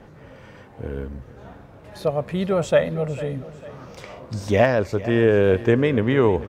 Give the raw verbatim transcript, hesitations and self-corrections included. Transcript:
Øh. Så Rapido er sagen, må du sige? Ja, altså det, det mener vi jo